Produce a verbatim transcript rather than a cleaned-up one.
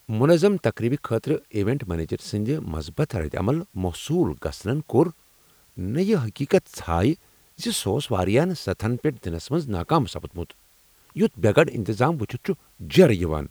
منظم تقریبہ خٲطرٕ ایونٹ منیجر سٕنٛد مثبت ردعمل موصول گژھنن کوٚر نہٕ یہ حقیقت ژھایہ ز سُہ اوس واریاہن سطحن پیٹھ دِنس منٛز ناکام سپُدمت۔ یُتھ بے گنڈ انتظام وٕچھتھ چھ جیرٕ یوان۔